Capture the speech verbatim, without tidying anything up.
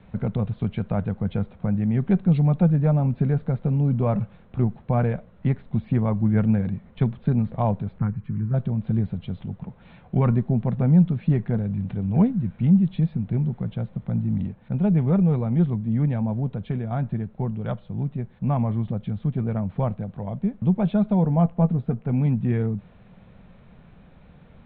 Ca toată societatea cu această pandemie. Eu cred că în jumătate de an am înțeles că asta nu e doar preocuparea exclusivă a guvernării. Cel puțin în alte state civilizate au înțeles acest lucru. Ori de comportamentul fiecare dintre noi depinde ce se întâmplă cu această pandemie. Într-adevăr, noi la mijloc de iunie am avut acele antirecorduri absolute, n-am ajuns la cinci sute, dar eram foarte aproape. După aceasta au urmat patru săptămâni de